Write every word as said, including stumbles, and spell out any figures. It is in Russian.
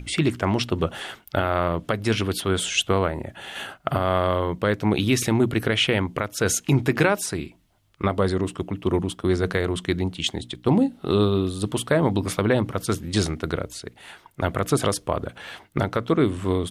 усилий к тому, чтобы поддерживать свое существование. Поэтому если мы прекращаем процесс интеграции на базе русской культуры, русского языка и русской идентичности, то мы запускаем и благословляем процесс дезинтеграции, процесс распада, который в